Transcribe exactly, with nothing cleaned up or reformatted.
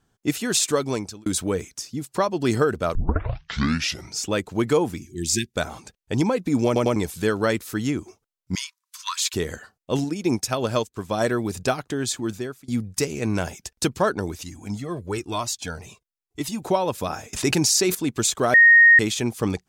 If you're struggling to lose weight, you've probably heard about creations like Wegovy or Zipbound, and you might be wondering if they're right for you. Meet PlushCare, a leading telehealth provider with doctors who are there for you day and night to partner with you in your weight loss journey. If you qualify, they can safely prescribe medication from the